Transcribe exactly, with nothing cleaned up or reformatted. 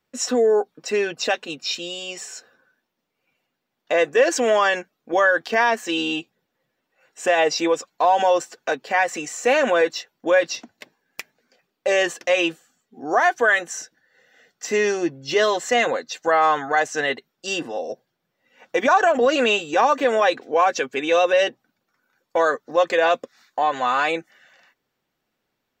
to, to Chuck E. Cheese. And this one, where Cassie said she was almost a Cassie sandwich, which is a reference to Jill Sandwich from Resident Evil. If y'all don't believe me, y'all can, like, watch a video of it, or look it up online.